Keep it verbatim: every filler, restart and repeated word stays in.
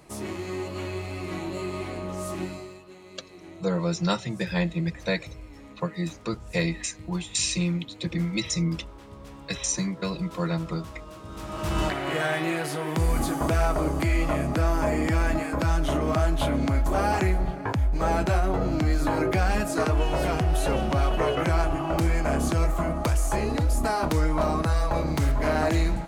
There was nothing behind him except for his bookcase, which seemed to be missing a single important book. Я не зову тебя богиней, да, и я не Дон Жуан, чем мы творим. Мадам, извергается вулкан, все по программе. Мы на серфе по синим с тобой волнам, и мы горим.